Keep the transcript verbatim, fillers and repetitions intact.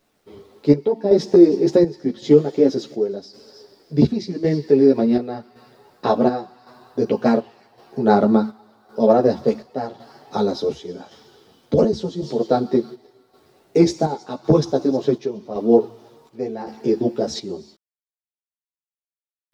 que toca este, esta inscripción a aquellas escuelas, difícilmente el día de mañana habrá de tocar un arma o habrá de afectar a la sociedad. Por eso es importante esta apuesta que hemos hecho en favor de la educación.